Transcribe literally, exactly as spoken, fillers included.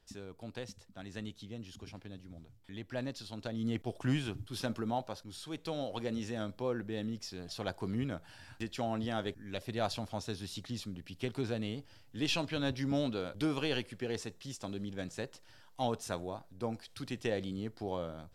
se contestent dans les années qui viennent jusqu'au championnat du monde. Les planètes se sont alignées pour Cluses, tout simplement parce que nous souhaitons organiser un pôle B M X sur la commune. Nous étions en lien avec la Fédération française de cyclisme depuis quelques années. Les championnats du monde devraient récupérer cette piste en deux mille vingt-sept en Haute-Savoie. Donc tout était aligné pour euh,